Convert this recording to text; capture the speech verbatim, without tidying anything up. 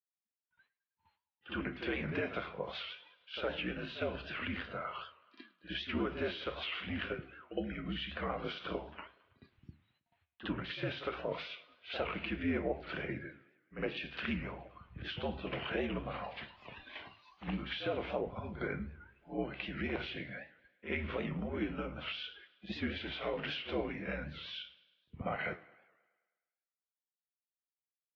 Toen ik tweeëndertig was, zat je in hetzelfde vliegtuig. De stewardess zag vliegen om je muzikale stroom. Toen ik zestig was, zag ik je weer optreden. Met je trio. Je stond er nog helemaal. Nu ik zelf al oud ben, hoor ik je weer zingen. Een van je mooie nummers. This is how the story ends. Maar het